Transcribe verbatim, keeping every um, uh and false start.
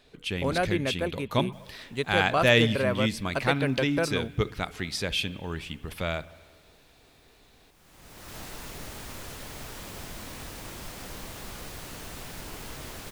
james coaching dot com. Uh, there you can use my Calendly to book that free session, or if you prefer,